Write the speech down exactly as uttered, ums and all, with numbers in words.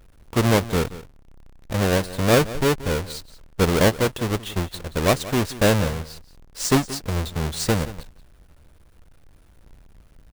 could not do, and it was to no purpose that he offered to the chiefs of illustrious families seats in his new Senate.